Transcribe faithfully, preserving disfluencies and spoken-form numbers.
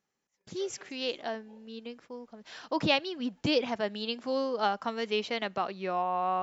Please create a meaningful con~ okay I mean we did have a meaningful uh conversation about your